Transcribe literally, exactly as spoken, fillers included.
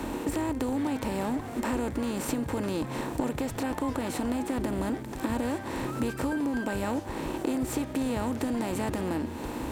जादु मायथाइयाव भारतनि सिम्फनी अर्केस्ट्राखौ गायसननाय जादोंमोन आरो बेखौ मुम्बाइआव एन सि पि आव दोननाय जादोंमोन।